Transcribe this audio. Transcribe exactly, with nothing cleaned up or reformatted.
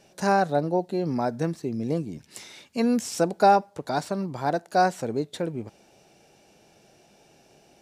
तथा रंगों के माध्यम से मिलेंगी। इन सब का प्रकाशन भारत का सर्वेक्षण विभाग